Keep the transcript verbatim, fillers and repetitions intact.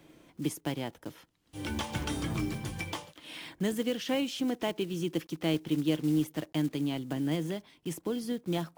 беспорядков. На завершающем этапе визита в Китай премьер-министр Энтони Альбанезе использует мягкую